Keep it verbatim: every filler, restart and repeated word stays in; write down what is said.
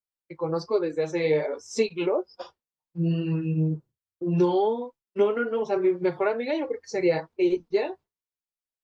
que conozco desde hace siglos, mmm, no, no, no, no, o sea, mi mejor amiga yo creo que sería ella,